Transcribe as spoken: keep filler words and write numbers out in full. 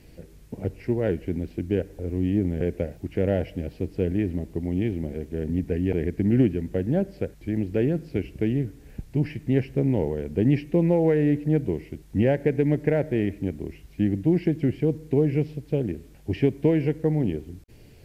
Адчуваючи на себе руины это вчерашнего социализма, коммунизма, не дает этим людям подняться, им здаецца, что их душит нечто новое. Да ничто новое их не душит. Ніякая демократия их не душит. Их душит все той же социализм, все той же коммунизм.